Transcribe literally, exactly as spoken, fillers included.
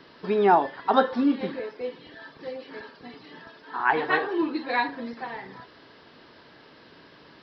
Vinhal. Aber tief. Ah, ja.